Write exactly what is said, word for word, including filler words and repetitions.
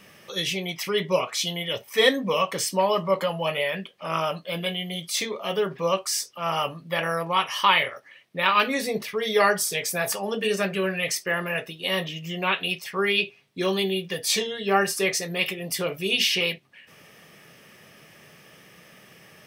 is you need three books. You need a thin book, a smaller book on one end, um, and then you need two other books um, that are a lot higher. Now I'm using three yardsticks, and that's only because I'm doing an experiment at the end. You do not need three. You only need the two yardsticks and make it into a V shape.